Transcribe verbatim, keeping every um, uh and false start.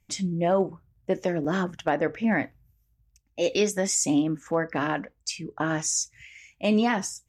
to know that they're loved by their parent. It is the same for God to us. And yes,